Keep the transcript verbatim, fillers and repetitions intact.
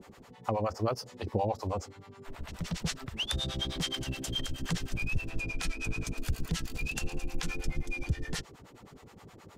Aber weißt du was? Ich brauche auch sowas.